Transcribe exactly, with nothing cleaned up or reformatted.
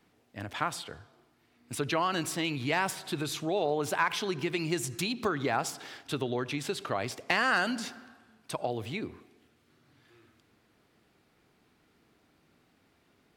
and a pastor. And so John, in saying yes to this role, is actually giving his deeper yes to the Lord Jesus Christ and to all of you.